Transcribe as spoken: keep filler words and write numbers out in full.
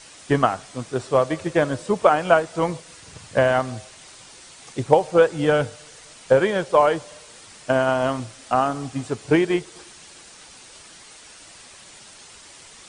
gemacht. Und das war wirklich eine super Einleitung. Ähm, ich hoffe, ihr erinnert euch ähm, an diese Predigt.